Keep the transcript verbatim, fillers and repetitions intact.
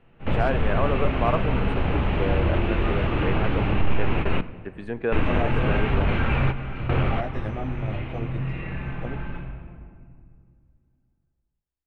مش عارف يعني، اول ما اعرفه من صوت الافلام كده تلاقي حاجه في التلفزيون كده مش عارف اسمها ايه. عادل امام قوي جدا.